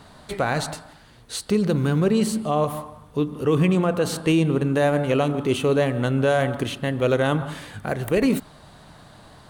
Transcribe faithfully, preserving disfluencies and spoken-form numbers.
past, still the memories of Rohini Mata's stay in Vrindavan along with Yashoda and Nanda and Krishna and Balaram are very